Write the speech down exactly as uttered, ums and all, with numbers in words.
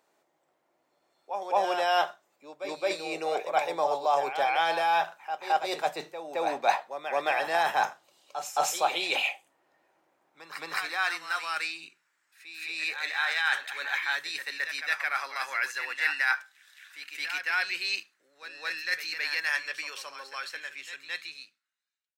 وهنا يبين رحمه الله تعالى حقيقة التوبة ومعناها الصحيح من خلال النظر في الآيات والأحاديث التي ذكرها الله عز وجل في كتابه والتي بينها النبي صلى الله عليه وسلم في سنته.